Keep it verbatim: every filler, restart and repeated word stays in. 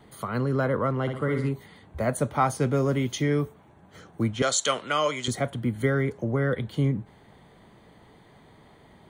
finally let it run like crazy. That's a possibility too. We just don't know. You just have to be very aware and keen.